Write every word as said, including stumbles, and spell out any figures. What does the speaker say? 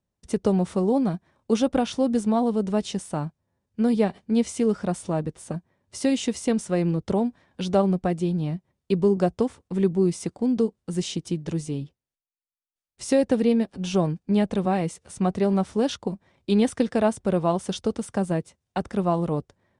Тома Феллона уже прошло без малого два часа, но я, не в силах расслабиться, все еще всем своим нутром ждал нападения и был готов в любую секунду защитить друзей. Все это время Джон, не отрываясь, смотрел на флешку и несколько раз порывался что-то сказать, открывал рот,